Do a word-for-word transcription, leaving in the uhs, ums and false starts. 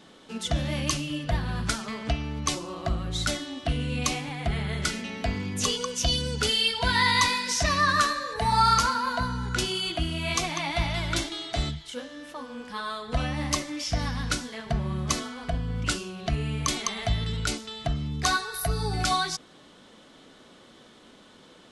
吹到我身边，轻轻地吻上我的脸，春风它吻上了我的脸，告诉我